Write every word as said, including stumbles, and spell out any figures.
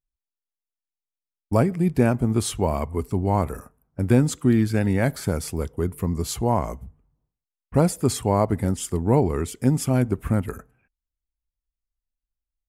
Lightly dampen the swab with the water, and then squeeze any excess liquid from the swab. Press the swab against the rollers inside the printer